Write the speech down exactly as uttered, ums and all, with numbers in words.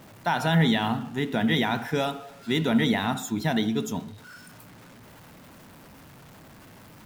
大三十蚜为短枝蚜科为短枝蚜属下的一个种。